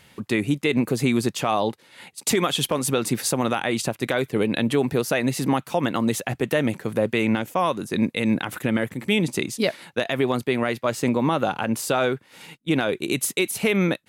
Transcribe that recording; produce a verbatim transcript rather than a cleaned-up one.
do. He didn't because he was a child. It's too much responsibility for someone of that age to have to go through. And, and Jordan Peele saying, this is my comment on this epidemic of there being no fathers in, in African-American communities, yep. that everyone's being raised by a single mother. And so, you know, it's it's him